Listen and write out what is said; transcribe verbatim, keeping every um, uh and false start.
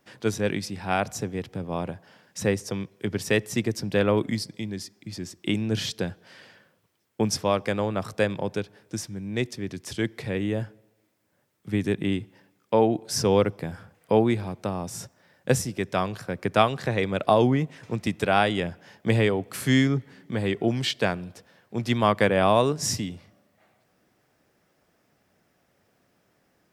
dass er unsere Herzen wird bewahren. Das heisst, zum Übersetzungen zum Teil auch unser, unser Innerste. Und zwar genau nach dem, oder, dass wir nicht wieder zurückgehen, wieder in «Oh, Sorgen, oh, ich habe das». Es sind Gedanken. Gedanken haben wir alle und die drehen. Wir haben auch Gefühle, wir haben Umstände. Und die mag real sein.